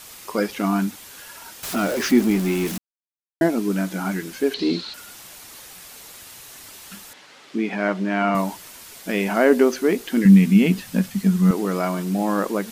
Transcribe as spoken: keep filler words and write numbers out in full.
Claytron, uh, excuse me, the I'll go down to one hundred fifty. We have now a higher dose rate, two hundred eighty-eight. That's because we're, we're allowing more electric